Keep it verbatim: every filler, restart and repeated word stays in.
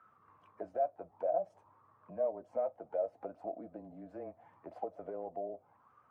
Is that the best? No, it's not the best, but it's what we've been using. It's what's available